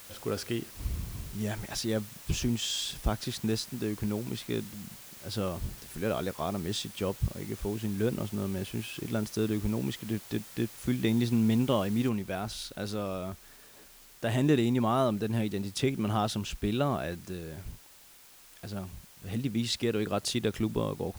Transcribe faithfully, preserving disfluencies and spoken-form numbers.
skulle der ske? Ja, altså jeg synes faktisk næsten det økonomiske, altså det føler jeg aldrig rart at miste sit job og ikke få sin løn og sådan noget, men jeg synes et eller andet sted det økonomiske, det, det, det fyldte egentlig sådan mindre i mit univers. Altså der handlede det egentlig meget om den her identitet, man har som spiller, at øh, altså heldigvis sker det jo ikke ret tit, at klubber går